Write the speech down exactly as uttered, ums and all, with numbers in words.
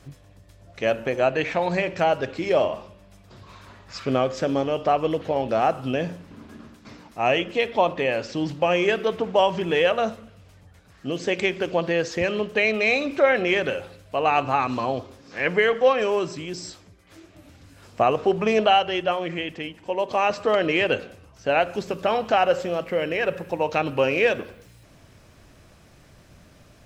Quero pegar e deixar um recado aqui, ó. Esse final de semana eu tava no Congado, né? Aí o que acontece? Os banheiros da Tubal Vilela, não sei o que que tá acontecendo, não tem nem torneira pra lavar a mão. É vergonhoso isso. Fala pro blindado aí, dá um jeito aí de colocar umas torneiras. Será que custa tão caro assim uma torneira pra colocar no banheiro?